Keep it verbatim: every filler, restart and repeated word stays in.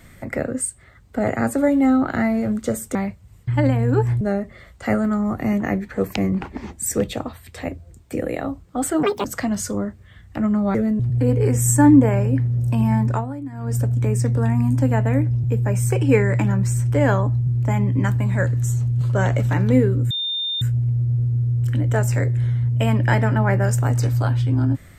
it goes. But as of right now, I am just uh, hello the Tylenol and ibuprofen switch off type dealio. Also, it's kind of sore. I don't know why. It is Sunday, and all I know is that the days are blurring in together. If I sit here and I'm still, then nothing hurts. But if I move, then it does hurt. And I don't know why those lights are flashing on it.